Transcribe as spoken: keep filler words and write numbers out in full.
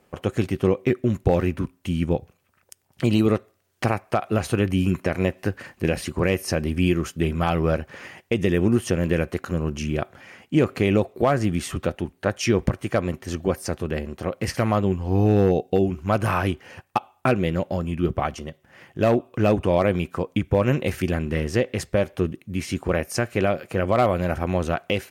che il titolo è un po' riduttivo. Il libro tratta la storia di Internet, della sicurezza, dei virus, dei malware e dell'evoluzione della tecnologia. Io che l'ho quasi vissuta tutta ci ho praticamente sguazzato dentro, esclamando un oh o un ma dai a almeno ogni due pagine. L'autore Mikko Ipponen è finlandese, esperto di sicurezza che, la, che lavorava nella famosa F